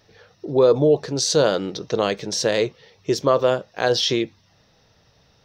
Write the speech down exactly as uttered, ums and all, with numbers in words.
were more concerned than I can say, his mother, as she